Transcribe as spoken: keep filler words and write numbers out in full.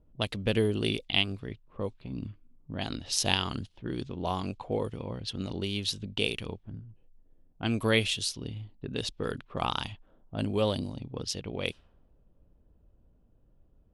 like a bitterly angry croaking, ran the sound through the long corridors when the leaves of the gate opened. Ungraciously did this bird cry, unwillingly was it awake.